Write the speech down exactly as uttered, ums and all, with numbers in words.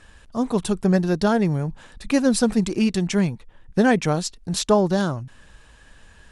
Uncle took them into the dining room to give them something to eat and drink. Then I dressed and stole down.